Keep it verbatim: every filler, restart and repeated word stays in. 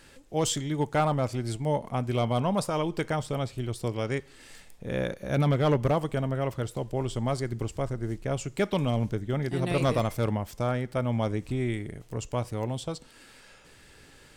όσοι λίγο κάναμε αθλητισμό αντιλαμβανόμαστε, αλλά ούτε καν στο ένα χιλιοστό. Δηλαδή, ε, ένα μεγάλο μπράβο και ένα μεγάλο ευχαριστώ από όλους εμάς για την προσπάθεια τη δικιά σου και των άλλων παιδιών, γιατί Εννοείται. θα πρέπει να τα αναφέρουμε αυτά. Ήταν ομαδική προσπάθεια όλων σας.